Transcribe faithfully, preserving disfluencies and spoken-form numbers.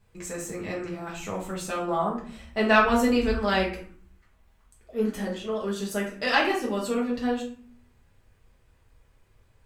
existing in the astral for so long, and that wasn't even like intentional. It was just like, I guess it was sort of intentional.